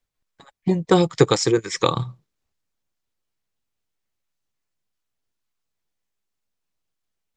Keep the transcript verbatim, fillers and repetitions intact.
テント泊とかするんですか？